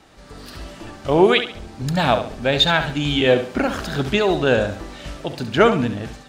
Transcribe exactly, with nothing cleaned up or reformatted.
Hoi, nou, wij zagen die uh, prachtige beelden op de drone net.